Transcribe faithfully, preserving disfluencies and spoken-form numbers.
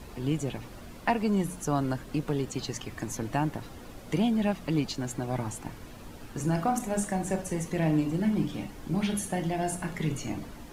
лидеров, организационных и политических консультантов, тренеров личностного роста. Знакомство с концепцией спиральной динамики может стать для вас открытием.